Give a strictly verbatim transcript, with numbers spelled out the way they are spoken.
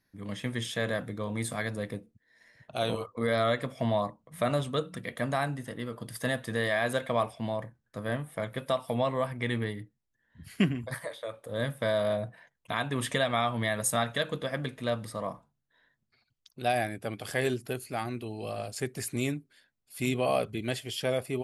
بيبقوا ماشيين في الشارع بجواميس وحاجات زي كده، ايوه. و- وراكب حمار. فانا شبطت الكلام ده عندي تقريبا كنت في تانية ابتدائي، عايز اركب على الحمار انت فاهم، فركبت على الحمار وراح جري بيا. تمام. ف عندي مشكلة معاهم يعني، بس مع الكلاب كنت بحب الكلاب بصراحة. لا يعني انت متخيل طفل عنده آه، ست سنين في بقى بيمشي في الشارع في